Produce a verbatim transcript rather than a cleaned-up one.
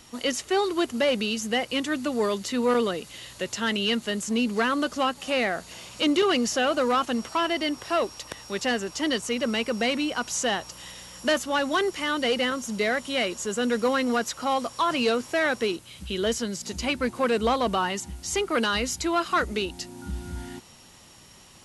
is filled with babies that entered the world too early. The tiny infants need round-the-clock care. In doing so, they're often prodded and poked, which has a tendency to make a baby upset. That's why one pound, eight ounce Derek Yates is undergoing what's called audio therapy. He listens to tape-recorded lullabies synchronized to a heartbeat.